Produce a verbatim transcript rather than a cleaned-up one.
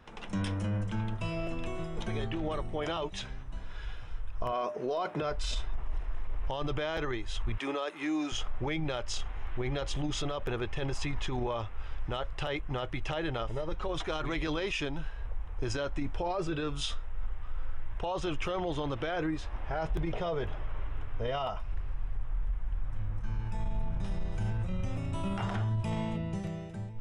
One thing I do want to point out, uh, lock nuts on the batteries. We do not use wing nuts. Wing nuts loosen up and have a tendency to uh, not tight, not be tight enough. Another Coast Guard regulation is that the positives, positive terminals on the batteries have to be covered. They are.